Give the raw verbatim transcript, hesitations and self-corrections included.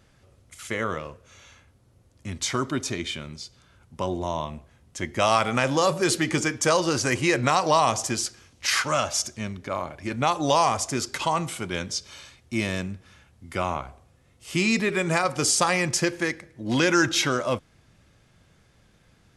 Pharaoh, interpretations belong to God. And I love this because it tells us that he had not lost his trust in God. He had not lost his confidence in God. He didn't have the scientific literature of